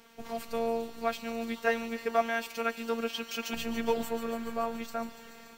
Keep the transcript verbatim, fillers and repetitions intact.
Umow to właśnie mówi, tutaj mówi, chyba miałeś wczoraj jakiś dobry przeczucie, mówi, bo U F O wylądowało gdzieś tam